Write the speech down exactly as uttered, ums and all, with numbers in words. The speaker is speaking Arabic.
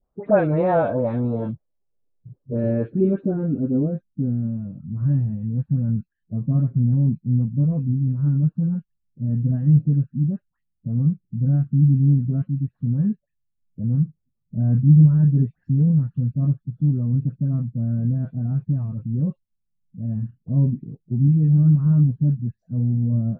خصوصا إن هي يعني آه، في مثلا أدوات آه، معاها، يعني مثلا لو تعرف إن هو النضارة بيجي معاها مثلا آه، دراعين كده في إيدك. تمام، دراع في إيد اليمين ودراع في إيد الشمال. تمام. آه، بيجي معاها دريكسيون عشان تعرف تسوق لو أنت بتلعب آه، لا ألعاب فيها عربيات. اه آه، وبيجي كمان معاها مسدس أو